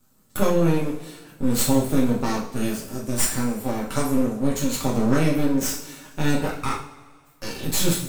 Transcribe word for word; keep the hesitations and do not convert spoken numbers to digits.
Going and this whole thing about this this kind of uh, coven of witches called the Ravens, and I, it's just